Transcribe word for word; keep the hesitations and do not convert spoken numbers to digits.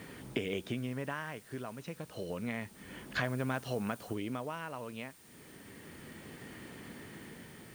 เอ๋คิดงี้ไม่ได้คือเราไม่ใช่กระโถนไงใครมันจะมาถมมาถุยมาว่าเราอย่างเงี้ย